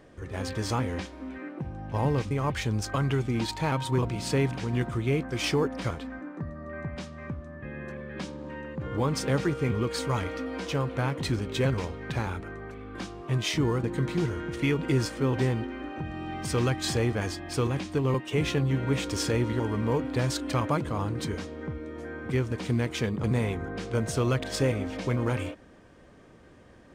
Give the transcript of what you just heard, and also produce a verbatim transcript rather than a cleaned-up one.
as desired. All of the options under these tabs will be saved when you create the shortcut. Once everything looks right, jump back to the General tab. Ensure the computer field is filled in. Select Save As. Select the location you wish to save your remote desktop icon to. Give the connection a name, then select Save when ready.